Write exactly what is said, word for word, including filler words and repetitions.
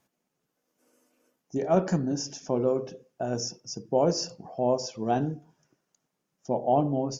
The alchemist followed as the boy's horse ran for almost